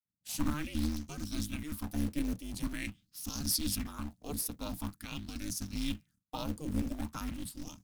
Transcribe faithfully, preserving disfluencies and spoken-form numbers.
شمالی ہند پر غزنوی فتح کے نتیجے میں فارسی زبان اور ثقافت کا برصغیر پاک و ہند میں تعارف ہوا۔